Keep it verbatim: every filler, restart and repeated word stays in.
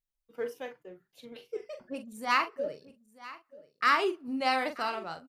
perspective. Exactly. Exactly. I never thought about